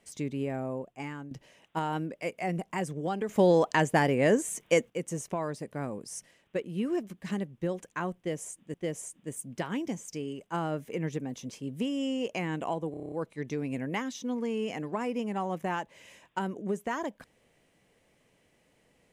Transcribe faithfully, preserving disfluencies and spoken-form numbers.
studio, and um, and as wonderful as that is, it, it's as far as it goes. But you have kind of built out this this this dynasty of Interdimension T V and all the work you're doing internationally and writing and all of that. Um, was that a